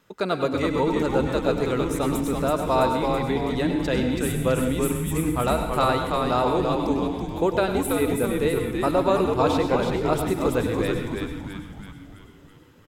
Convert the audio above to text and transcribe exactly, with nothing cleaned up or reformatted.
ಅಶೋಕನ ಬಗ್ಗೆ ಬೌದ್ಧ ದಂತಕಥೆಗಳು ಸಂಸ್ಕೃತ, ಪಾಲಿ, Tibetan, Chinese, Burmese, Sinhala, Thai, Lao ಮತ್ತು ಖೋಟಾನೀಸ್ ಸೇರಿದಂತೆ ಹಲವಾರು ಭಾಷೆಗಳಲ್ಲಿ ಅಸ್ತಿತ್ವದಲ್ಲಿವೆ.